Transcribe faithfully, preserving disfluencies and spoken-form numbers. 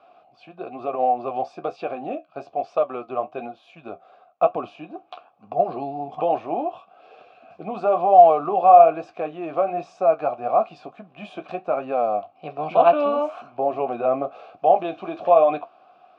Sud, nous, allons, nous avons Sébastien Régnier, responsable de l'antenne Sud à Pôle Sud. Bonjour. Bonjour. Nous avons Laura Lescaillé et Vanessa Gardera qui s'occupent du secrétariat. Et bonjour, bonjour à tous. Bonjour mesdames. Bon, bien tous les trois, on est